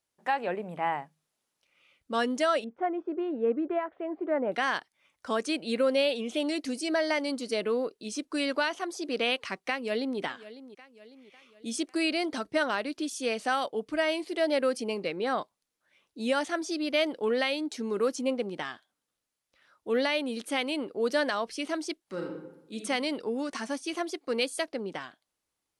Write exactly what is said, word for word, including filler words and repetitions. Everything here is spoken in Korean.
각각 열립니다. 먼저 이천이십이 예비대학생 수련회가 거짓 이론에 인생을 두지 말라는 주제로 이십구일과 삼십일에 각각 열립니다. 이십구일은 덕평 알유티씨에서 오프라인 수련회로 진행되며 이어 삼십일엔 온라인 줌으로 진행됩니다. 온라인 일 차는 오전 아홉 시 삼십 분, 이 차는 오후 다섯 시 삼십 분에 시작됩니다.